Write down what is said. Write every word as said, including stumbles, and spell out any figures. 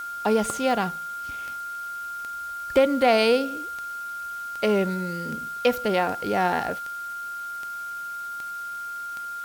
Og jeg siger dig, den dag, øhm, efter jeg, jeg